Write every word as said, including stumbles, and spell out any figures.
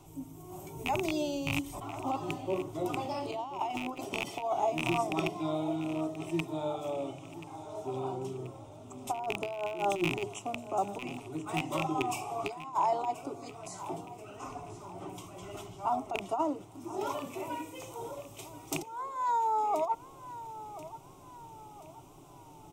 Yummy! Yeah, I'm waiting for I'm This is like the this is the the uh, the lechon baboy. Lechon baboy. Yeah, I like to eat. Ang tagal. Wow!